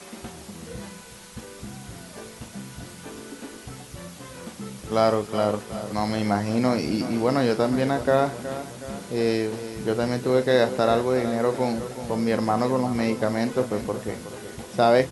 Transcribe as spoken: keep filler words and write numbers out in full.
Claro, claro, no me imagino. Y, y bueno, yo también acá, eh, yo también tuve que gastar algo de dinero con, con mi hermano con los medicamentos, pues porque, ¿sabes?